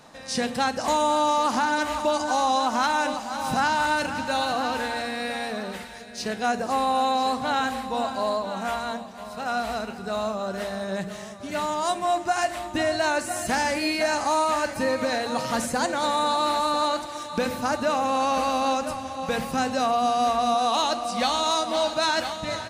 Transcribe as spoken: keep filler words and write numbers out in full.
چقدر آهن با آهن فرق داره، چقدر آهن با آهن فرق داره. یا مبدل السیئات بالحسنات به فدات به فدات، یا مبدل